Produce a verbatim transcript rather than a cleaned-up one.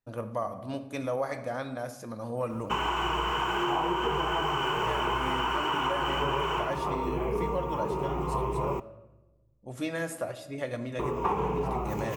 غير بعض. ممكن لو واحد جعان نقسم انا هو اللقمة. اه ممكن نعمل كده. يعني الحمد لله ان هي ممكن تعشي، وفي برضه الاشكال المسمسة، وفي ناس تعشريها جميلة جدا جميلة الجمال.